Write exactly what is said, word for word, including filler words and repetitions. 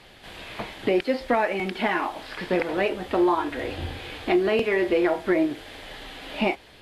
They just brought in towels because they were late with the laundry. And later they'll bring